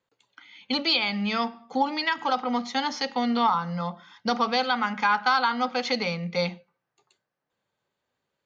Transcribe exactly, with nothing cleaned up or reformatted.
Il biennio culmina con la promozione al secondo anno, dopo averla mancata l'anno precedente.